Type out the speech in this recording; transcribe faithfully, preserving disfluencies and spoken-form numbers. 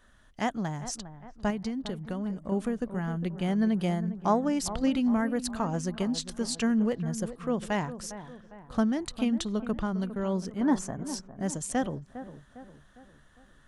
At last, by dint of going over the ground again and again, always pleading Margaret's cause against the stern witness of cruel facts, Clement came to look upon the girl's innocence as a settled.